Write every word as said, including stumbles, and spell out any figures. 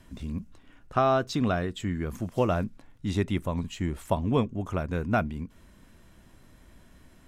停。他近来去远赴波兰一些地方去访问乌克兰的难民。